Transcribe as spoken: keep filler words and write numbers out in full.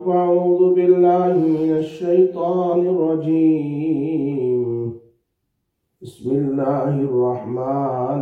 أعوذ بالله من الشيطان الرجيم. بسم الله الرحمن